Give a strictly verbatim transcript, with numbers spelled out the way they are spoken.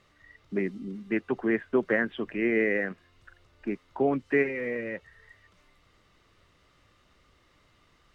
Beh, detto questo, penso che, che Conte